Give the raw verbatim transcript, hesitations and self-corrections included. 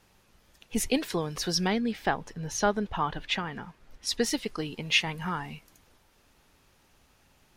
His influence was mainly felt in the southern part of China, specifically in Shanghai.